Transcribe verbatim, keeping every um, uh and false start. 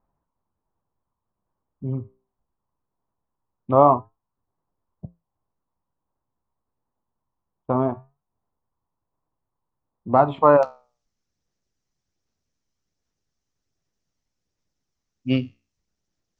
مم. اه. تمام. بعد شويه. مم.